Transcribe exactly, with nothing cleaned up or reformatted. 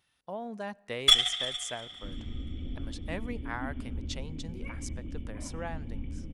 All that day they sped southward, and with every hour came a change in the aspect of their surroundings.